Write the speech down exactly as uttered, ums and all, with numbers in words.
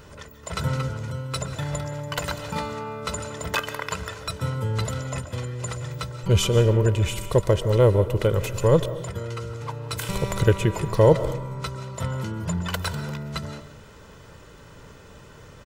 Jeszcze go mogę gdzieś wkopać na lewo, tutaj na przykład. Kop, kreciku, kop.